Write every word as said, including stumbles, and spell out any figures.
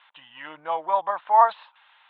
Do you know Wilberforce?